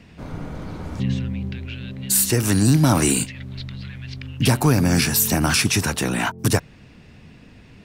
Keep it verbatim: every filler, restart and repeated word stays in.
Ste vnímaví. Ďakujeme, že ste naši čitatelia. Vďa-